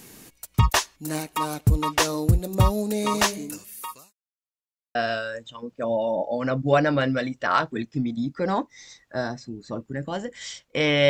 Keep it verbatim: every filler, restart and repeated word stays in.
Knock knock on the door in the morning. Uh, diciamo che ho, ho una buona manualità, quel che mi dicono uh, su, su alcune cose. E